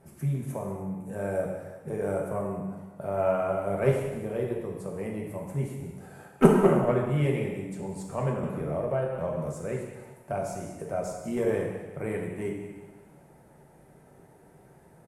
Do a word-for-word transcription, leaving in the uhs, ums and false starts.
viel von, äh, von äh, Rechten geredet und so wenig von Pflichten. Alle diejenigen, die zu uns kommen und hier arbeiten, haben das Recht, dass, ich, dass ihre Realität